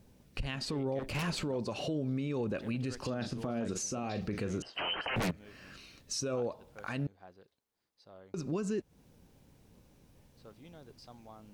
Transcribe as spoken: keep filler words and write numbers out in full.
Casserole. Casserole is a whole meal that we just classify as a side because it's... So, I... Who has it. So, was it... So if you know that someone